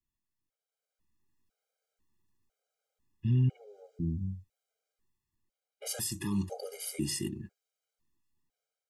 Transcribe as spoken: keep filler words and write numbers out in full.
Mm. Esa cita un poco difícil.